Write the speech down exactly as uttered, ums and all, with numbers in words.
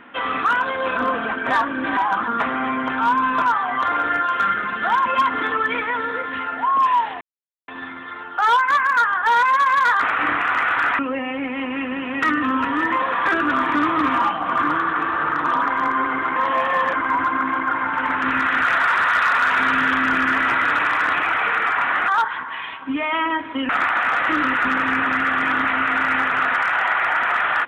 Yes, it